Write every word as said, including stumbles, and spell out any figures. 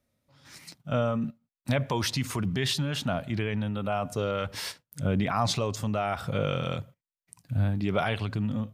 Um, hè, positief voor de business. Nou, iedereen inderdaad uh, uh, die aansloot vandaag... Uh, Uh, die hebben eigenlijk een,